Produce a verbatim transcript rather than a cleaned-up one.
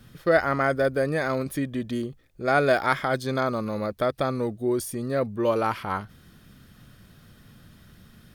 ƒe amadede nye aŋutiɖiɖi la le axadzi na nɔnɔmetata nogo si nye blɔ la xa.